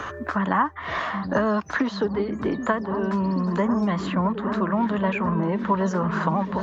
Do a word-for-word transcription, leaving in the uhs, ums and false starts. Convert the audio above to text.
Voilà, euh, plus des, des tas de, d'animations tout au long de la journée pour les enfants, pour